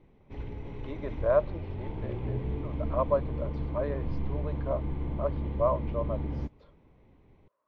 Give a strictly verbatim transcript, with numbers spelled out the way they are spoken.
Gegenwärtig lebt er in Berlin und arbeitet als freier Historiker, Archivar und Journalist.